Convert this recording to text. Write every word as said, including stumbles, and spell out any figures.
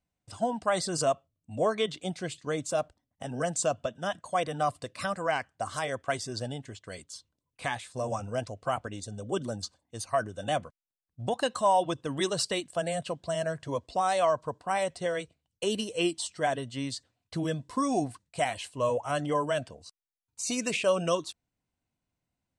With home prices up, mortgage interest rates up, and rents up, but not quite enough to counteract the higher prices and interest rates. Cash flow on rental properties in the Woodlands is harder than ever. Book a call with the Real Estate Financial Planner to apply our proprietary eighty-eight strategies to improve cash flow on your rentals. See the show notes